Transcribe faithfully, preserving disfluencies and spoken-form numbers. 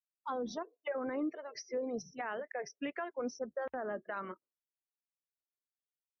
El joc té una introducció inicial que explica el concepte de la trama.